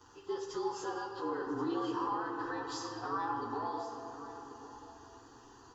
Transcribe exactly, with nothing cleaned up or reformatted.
This tool set up to where it really hard grips around the balls.